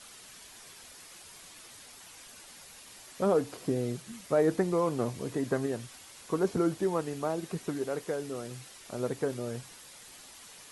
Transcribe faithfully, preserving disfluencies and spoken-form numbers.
Ok, va, yo tengo uno, ok, también. ¿Cuál es el último animal que subió al arca de Noé? Al arca de Noé.